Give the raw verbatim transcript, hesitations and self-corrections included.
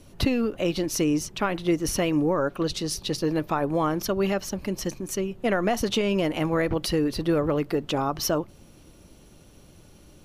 two agencies trying to do the same work. Let's just, just identify one. So we have some consistency in our messaging, and, and we're able to, to do a really good job. So